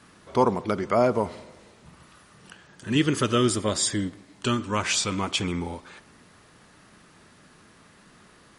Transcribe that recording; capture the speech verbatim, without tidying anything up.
tormad läbi päeva. And even for those of us who don't rush so much anymore,